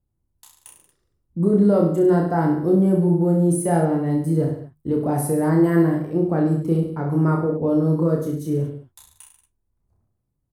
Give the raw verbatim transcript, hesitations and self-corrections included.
Goodluck Jonathan, onye bụbu onyeisiala Naịjirịa, lekwasịrị anya na ịkwalite agụmakwụkwọ n'oge ọchịchị ya.